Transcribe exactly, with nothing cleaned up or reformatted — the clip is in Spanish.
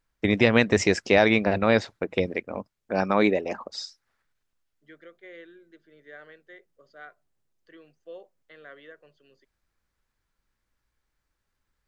Definitivamente, si es que alguien ganó eso, fue Kendrick, ¿no? Ganó y de lejos. Yo creo que él definitivamente, o sea, triunfó en la vida con su música.